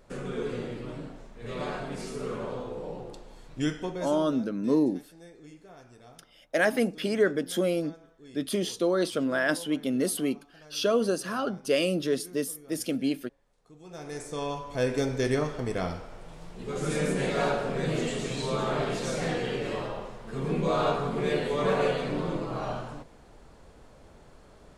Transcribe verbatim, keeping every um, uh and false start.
on the move. And I think Peter, between the two stories from last week and this week, shows us how dangerous this, this can be for